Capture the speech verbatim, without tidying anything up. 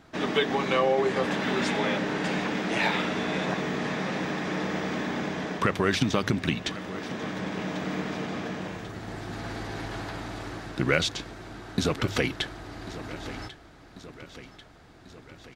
The big one now, all we have to do is land. Yeah. Preparations are complete. The rest is up to fate.